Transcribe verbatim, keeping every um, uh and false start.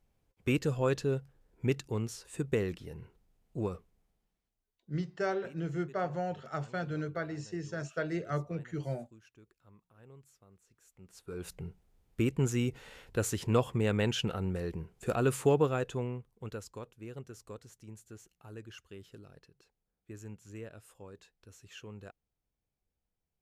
Bete heute mit uns für Belgien. Ur. Mittal ne veut pas vendre afin de ne pas laisser s'installer un concurrent. Frühstück am einundzwanzigsten zwölften Beten Sie, dass sich noch mehr Menschen anmelden, für alle Vorbereitungen und dass Gott während des Gottesdienstes alle Gespräche leitet. Wir sind sehr erfreut, dass sich schon der